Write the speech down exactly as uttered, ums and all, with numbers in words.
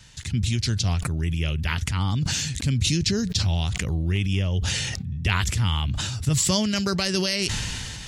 computer talk radio dot com. computer talk radio dot com. The phone number, by the way,